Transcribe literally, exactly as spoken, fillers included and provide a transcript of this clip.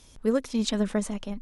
We looked at each other for a second.